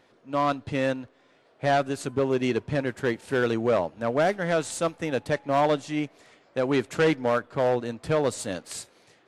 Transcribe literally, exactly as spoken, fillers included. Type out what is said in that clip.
non-pin have this ability to penetrate fairly well. Now Wagner has something, a technology that we have trademarked called IntelliSense.